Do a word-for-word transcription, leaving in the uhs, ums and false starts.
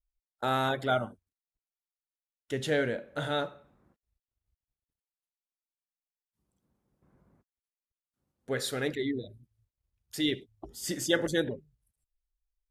Ah, claro. Qué chévere. Ajá. Pues suena increíble. Sí, sí, cien por ciento.